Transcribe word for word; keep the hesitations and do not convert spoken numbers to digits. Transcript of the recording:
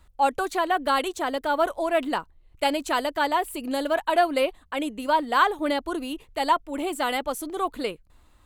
Auto चालक गाडी चालकावर ओरडला. त्याने चालकाला सिग्नलवर अडवले आणि दिवा लाल होण्यापूर्वी त्याला पुढे जाण्यापासून रोखले.